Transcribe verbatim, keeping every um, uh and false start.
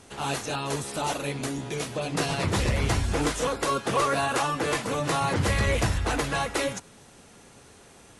आ जाओ सारे मूड बना के, पूछो तो थोड़ा राउंड घुमा के अन्ना के